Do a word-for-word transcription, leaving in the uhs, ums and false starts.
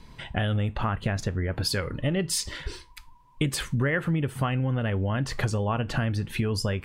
and they podcast every episode. And it's it's rare for me to find one that I want, because a lot of times it feels like